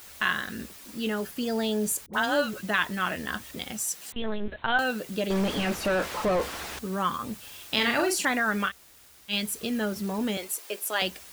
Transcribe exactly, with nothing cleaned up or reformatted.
um, you know, feelings of that not enoughness, feelings of getting the answer, quote, wrong. And I always try to remind clients in those moments, it's like,